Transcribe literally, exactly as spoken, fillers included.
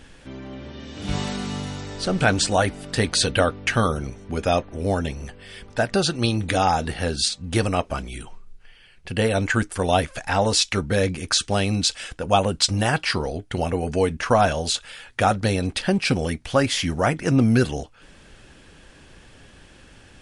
Sometimes life takes a dark turn without warning. That doesn't mean God has given up on you. Today on Truth for Life, Alistair Begg explains that while it's natural to want to avoid trials, God may intentionally place you right in the middle